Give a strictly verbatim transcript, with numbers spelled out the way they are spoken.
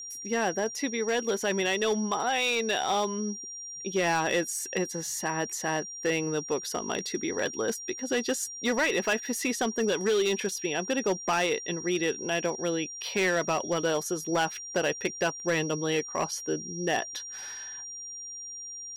yeah, that To Be Read list. I mean, I know mine. Um, yeah, it's it's a sad, sad thing. The book's on my To Be Read list because I just, you're right. If I see something that really interests me, I'm going to go buy it and read it, and I don't really care about what else is left that I picked up randomly across the net.